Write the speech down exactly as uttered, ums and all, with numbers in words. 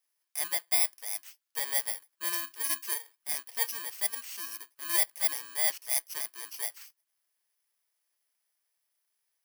And that Bad Plants delivered, winning three to two and clinching the seventh seed in the upcoming NESCAR Championships.